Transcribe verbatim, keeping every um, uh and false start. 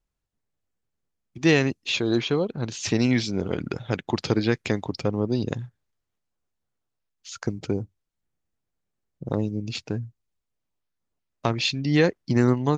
Bir de yani şöyle bir şey var. Hani senin yüzünden öldü. Hani kurtaracakken kurtarmadın ya. Sıkıntı. Aynen işte. Abi şimdi ya inanılmaz